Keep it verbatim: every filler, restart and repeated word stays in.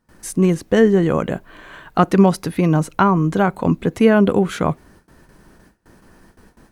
Nils Beyer gör det, att det måste finnas andra kompletterande orsaker